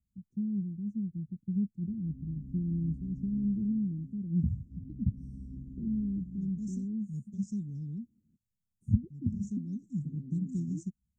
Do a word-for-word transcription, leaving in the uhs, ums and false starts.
Que a veces me siento un poco saturada, como que no sé hacia dónde reinventarme. Como Me pasa, tantos, me pasa igual, ¿eh? sí, Me pasa igual y de repente sí, dice,